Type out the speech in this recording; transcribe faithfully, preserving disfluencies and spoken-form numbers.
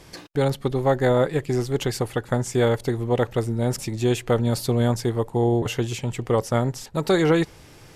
Biorąc pod uwagę, jakie zazwyczaj są frekwencje w tych wyborach prezydenckich, gdzieś pewnie oscylującej wokół sześćdziesiąt procent, no to jeżeli